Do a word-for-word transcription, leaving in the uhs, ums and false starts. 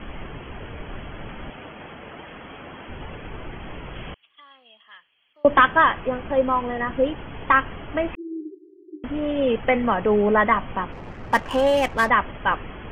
ครูตั๊กอะยังเคยมองเลยนะเฮ้ยตั๊กไม่ใช่ที่เป็นหมอดูระดับแบบประเทศระดับแบบ